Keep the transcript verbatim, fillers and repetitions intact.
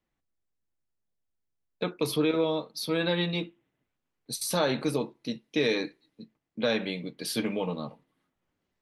やっぱそれは、それなりに、さあ行くぞって言って、ダイビングってするものなの？